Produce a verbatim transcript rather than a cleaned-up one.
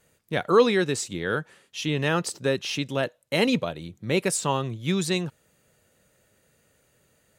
Yeah, earlier this year, she announced that she'd let anybody make a song using